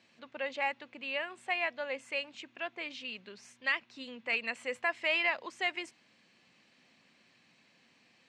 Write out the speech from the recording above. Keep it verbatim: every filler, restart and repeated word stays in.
do projeto Criança e Adolescente Protegidos. Na quinta e na sexta-feira, o serviço